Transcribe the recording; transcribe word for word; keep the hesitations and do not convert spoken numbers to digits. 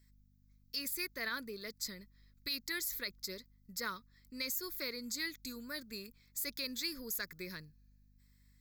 ਇਸੇ ਤਰ੍ਹਾਂ ਦੇ ਲੱਛਣ ਪੇਟਰਸ ਫ੍ਰੈਕਚਰ ਜਾਂ ਨੈਸੋਫੈਰਿੰਜਲ ਟਿਊਮਰ ਦੇ ਸੈਕੰਡਰੀ ਹੋ ਸਕਦੇ ਹਨ।